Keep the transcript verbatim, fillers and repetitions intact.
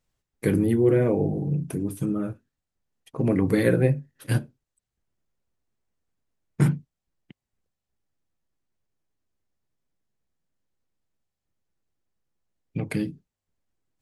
¿Carnívora o te gusta más como lo verde? Ok.